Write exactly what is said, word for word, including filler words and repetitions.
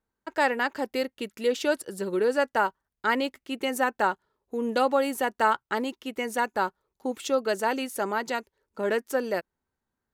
ह्या कारणां खातीर कितल्योश्योच झगड्यो जाता आनीक कितें जाता हुंडो बळी जाता आनीक कितें जाता खुबश्यो गजाली समाजांत घडत चलल्यात